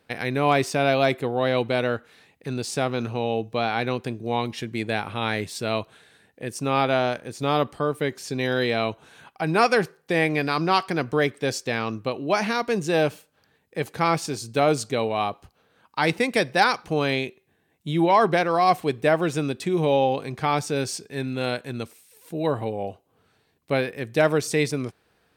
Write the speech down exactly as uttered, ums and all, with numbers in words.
I know I said I like Arroyo better in the seven hole, but I don't think Wong should be that high. So it's not a it's not a perfect scenario. Another thing, and I'm not going to break this down, but what happens if if Costas does go up? I think at that point you are better off with Devers in the two hole and Costas in the in the four hole. But if Devers stays in the